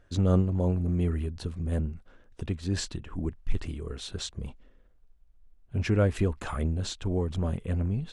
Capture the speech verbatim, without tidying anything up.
There was none among the myriads of men that existed who would pity or assist me. And should I feel kindness towards my enemies?